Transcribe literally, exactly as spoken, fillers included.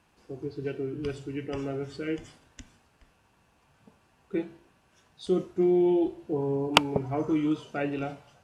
Okay, so just, just visit on my website. Okay, so to um, how to use FileZilla.